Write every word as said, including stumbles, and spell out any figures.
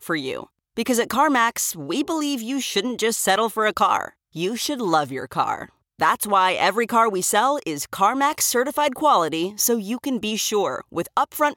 for you. Because at CarMax, we believe you shouldn't just settle for a car. You should love your car. That's why every car we sell is CarMax certified quality, so you can be sure with upfront